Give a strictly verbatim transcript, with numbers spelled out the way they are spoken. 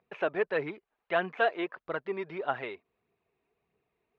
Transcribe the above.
सभेतही त्यांचा एक प्रतिनिधी आहे.